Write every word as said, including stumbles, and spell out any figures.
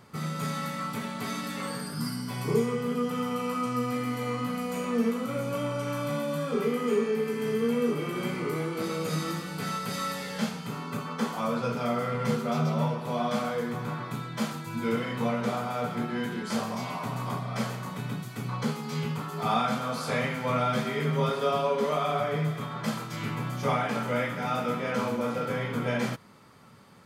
I was a third battle fight, doing what I had to do to survive. I'm not saying what I did was alright. Trying to break out the ghetto was a day to day.